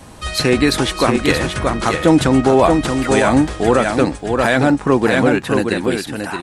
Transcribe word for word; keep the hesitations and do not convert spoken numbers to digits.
세계 소식과 함께 각종 정보와 교양, 오락 등 다양한 프로그램을 전해드리고 있습니다.